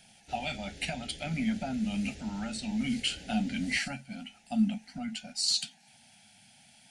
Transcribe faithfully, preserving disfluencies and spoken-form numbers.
However, Kellett only abandoned Resolute and Intrepid under protest.